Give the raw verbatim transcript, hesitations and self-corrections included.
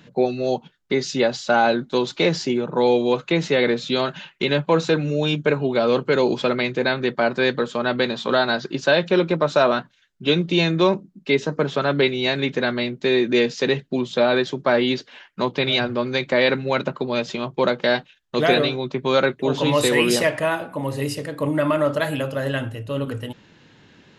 como que si asaltos, que si robos, que si agresión, y no es por ser muy perjugador, pero usualmente eran de parte de personas venezolanas. ¿Y sabes qué es lo que pasaba? Yo entiendo que esas personas venían literalmente de, de ser expulsadas de su país, no tenían Claro. dónde caer muertas, como decimos por acá, no tenían Claro. ningún tipo de O recurso y como se se dice volvían. acá, como se dice acá, con una mano atrás y la otra adelante, todo lo que tenía.